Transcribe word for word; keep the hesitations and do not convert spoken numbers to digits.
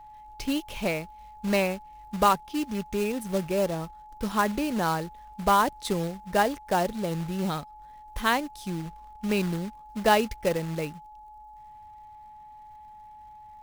ਠੀਕ ਹੈ ਮੈਂ ਬਾਕੀ ਡਿਟੇਲਜ਼ ਵਗ਼ੈਰਾ ਤੁਹਾਡੇ ਨਾਲ ਬਾਅਦ 'ਚੋਂ ਗੱਲ ਕਰ ਲੈਂਦੀ ਹਾਂ ਥੈਂਕ ਯੂ ਮੈਨੂੰ ਗਾਈਡ ਕਰਨ ਲਈ